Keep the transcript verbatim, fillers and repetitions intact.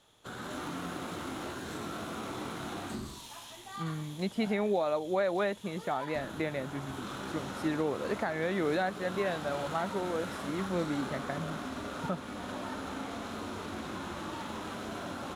嗯，你提醒我了，我也我也挺想练练练，就是这种肌肉的，就感觉有一段时间练的，我妈说我洗衣服比以前干净。